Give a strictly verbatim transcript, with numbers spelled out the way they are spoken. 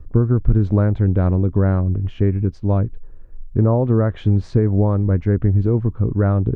Berger put his lantern down on the ground and shaded its light in all directions save one by draping his overcoat round it.